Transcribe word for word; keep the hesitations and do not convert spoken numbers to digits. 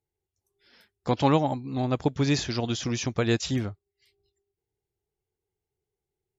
Quand on leur en a proposé ce genre de solution palliative,